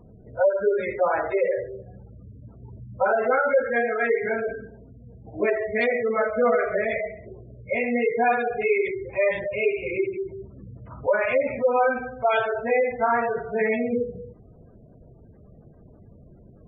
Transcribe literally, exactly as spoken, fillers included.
Those are these ideas. But a younger generation, which came to maturity in the seventies and eighties, were influenced by the same kind of things